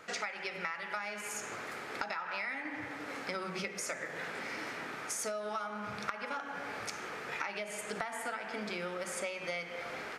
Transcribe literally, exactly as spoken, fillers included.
Try to give Matt advice about Aaron, it would be absurd. So um, I give up. I guess the best that I can do is say that